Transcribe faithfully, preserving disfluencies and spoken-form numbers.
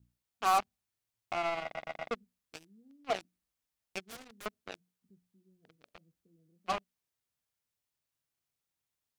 talk uh thing, like it really looks like the season of, of Australia. There's all